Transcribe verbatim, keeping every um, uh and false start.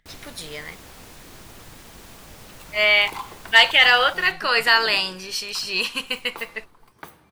que podia, né? É, vai que era outra coisa além de xixi.